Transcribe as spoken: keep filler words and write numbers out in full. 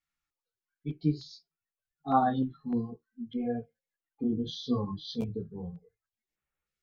It is I who dare to do so, said the boy.